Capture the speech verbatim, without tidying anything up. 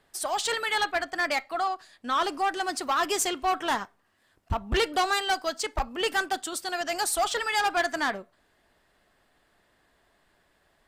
Social మీడియాలో పెడుతున్నాడు, ఎక్కడో నాలుగు గోడల మధ్య వాగేసి వెళ్ళిపోవట్లే, పబ్లిక్ డొమైన్లోకి వచ్చి పబ్లిక్ అంతా చూస్తున్న విధంగా సోషల్ మీడియాలో పెడుతున్నాడు.